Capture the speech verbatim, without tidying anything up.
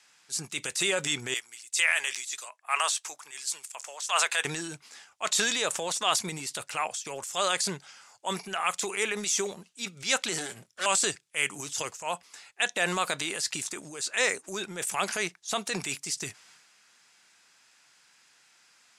sådan debatterer vi med militæranalytiker Anders Puk Nielsen fra Forsvarsakademiet og tidligere forsvarsminister Claus Hjort Frederiksen, om den aktuelle mission i virkeligheden også er et udtryk for, at Danmark er ved at skifte U S A ud med Frankrig som den vigtigste